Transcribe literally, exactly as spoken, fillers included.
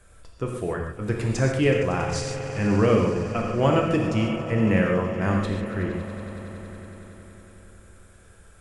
The Fourth of the Kentucky at last, and rode up one of the deep and narrow mountain creek.